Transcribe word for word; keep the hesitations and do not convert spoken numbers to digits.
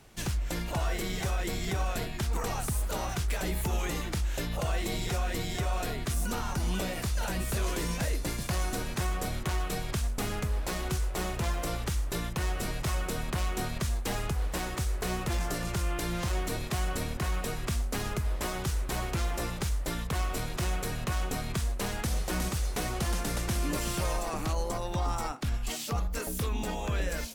Ой-ой-ой, просто кайфуй. Ой-ой-ой, з нами танцюй. Ей!